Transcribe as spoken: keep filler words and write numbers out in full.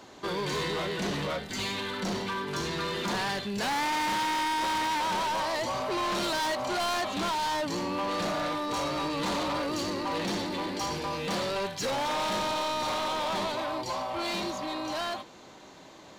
At night, moonlight floods my room. The dawn brings me nothing.